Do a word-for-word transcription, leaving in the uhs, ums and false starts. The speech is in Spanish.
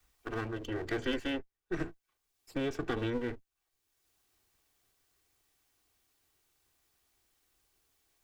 Perdón, me equivoqué, sí, sí. Sí, eso también de